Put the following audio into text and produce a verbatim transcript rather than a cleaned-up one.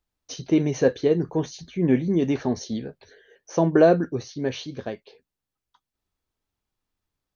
La cité messapienne constitue une ligne défensive, semblable aux symachies grecques.